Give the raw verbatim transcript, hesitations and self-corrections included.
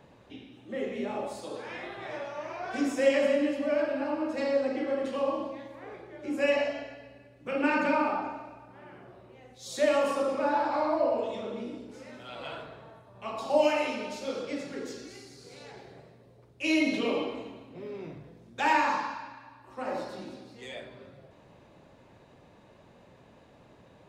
Maybe also. He says in his word, and I'm going to tell you, like, get ready to close. He said, but my God shall supply all your needs according to his riches in glory by Christ Jesus. Yeah.